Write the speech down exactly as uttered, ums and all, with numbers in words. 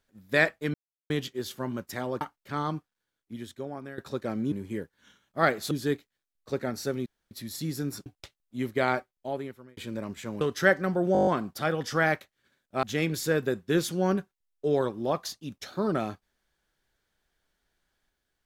That image is from Metallica dot com. You just go on there, click on menu here. All right, so music, click on seventy-two Seasons. You've got all the information that I'm showing. So track number one, title track. Uh, James said that this one or Lux Eterna